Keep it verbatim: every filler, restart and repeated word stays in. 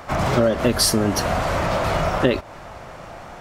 Alright, excellent. Hey.